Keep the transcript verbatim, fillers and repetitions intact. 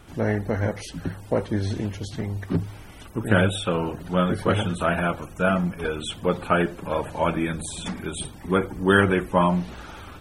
explain perhaps what is interesting. Okay, yeah. So one of the questions I have of them is what type of audience is, what, where are they from,